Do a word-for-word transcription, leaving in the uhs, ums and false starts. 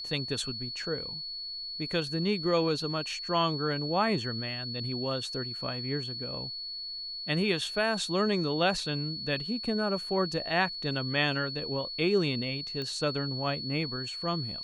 think this would be true, because the Negro is a much stronger and wiser man than he was thirty-five years ago, and he is fast learning the lesson that he cannot afford to act in a manner that will alienate his Southern white neighbors from him.